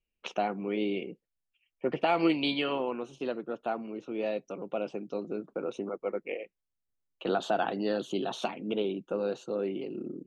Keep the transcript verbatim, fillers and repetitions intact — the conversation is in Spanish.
Estaba muy, creo que estaba muy niño, o no sé si la película estaba muy subida de tono para ese entonces, pero sí me acuerdo que, que las arañas y la sangre y todo eso y el,